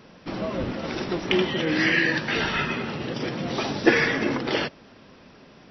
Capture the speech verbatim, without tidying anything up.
Esto fue increíble.